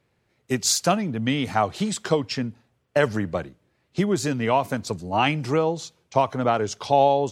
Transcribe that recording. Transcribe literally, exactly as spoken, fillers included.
It's stunning to me how he's coaching everybody. He was in the offensive line drills talking about his calls